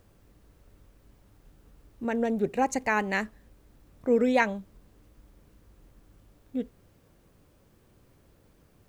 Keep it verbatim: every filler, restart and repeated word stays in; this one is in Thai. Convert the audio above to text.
มันวันหยุดราชการนะรู้หรือยังหยุด